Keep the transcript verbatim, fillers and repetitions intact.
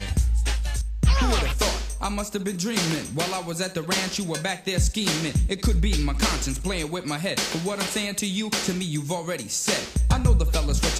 Who would have thought? I must have been dreaming. While I was at the ranch, you were back there scheming. It could be my conscience playing with my head, but what I'm saying to you, to me you've already said. I know the fellas what